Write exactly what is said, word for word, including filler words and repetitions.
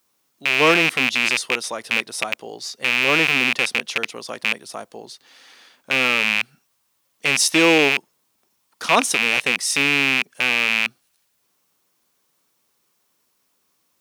learning from Jesus what it's like to make disciples, and learning from the New Testament church what it's like to make disciples, um, and still constantly, I think, seeing um,